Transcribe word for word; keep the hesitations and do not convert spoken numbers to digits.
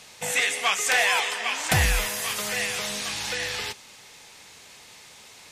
C'est Marcel.